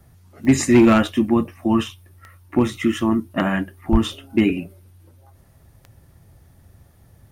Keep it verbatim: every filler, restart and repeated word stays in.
This refers to both forced prostitution and forced begging.